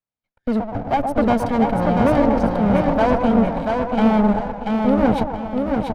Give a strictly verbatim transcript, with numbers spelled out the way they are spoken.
That's the best time for developing, developing, and, and, you know, you know,